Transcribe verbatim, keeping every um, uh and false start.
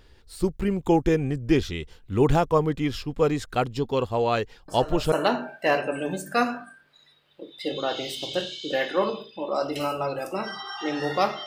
supreme কোর্টের নির্দেশে লোঢা কমিটির সুপারিশ কার্যকর হওয়ায় অপসারণ तैयार कर लो इसका, फिर बढ़ा दें इसका ग्रेड रोल और आदि बना लग रहा है अपना नींबू का